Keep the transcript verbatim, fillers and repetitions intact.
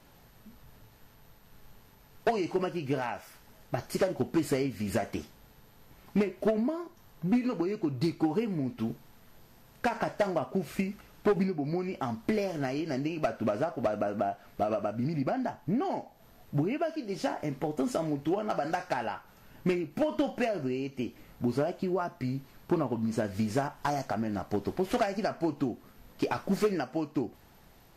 oyo ekomaki grave batikali kopesa ye visa te. Mais comment bino boye ko décorer mutu kaka tango akufi po bino bomoni en plaire na ye na ndenge bato baza ko ba ba ba ba bimi libanda? Non, boye baki déjà importance à mutu wana banda kala. Mais poto perdre été bozala ki wapi pour na komisa visa aya quand même na poto. Pour soka ki na poto ki akufe na poto